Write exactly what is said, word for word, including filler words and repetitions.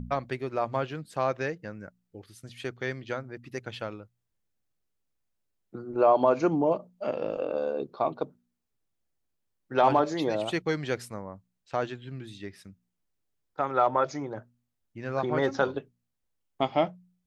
Tamam peki o lahmacun sade yani ortasına hiçbir şey koyamayacaksın ve pide kaşarlı. Lahmacun mu? Ee, kanka Lahmacunun lahmacun içine hiçbir ya. şey koymayacaksın ama. Sadece dümdüz yiyeceksin. Tam lahmacun yine. Yine Kıyma lahmacun mu? yeterli. Aha.